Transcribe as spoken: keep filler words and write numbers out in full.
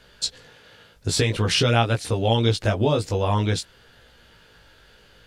The Saints were shut out. That's the longest. That was the longest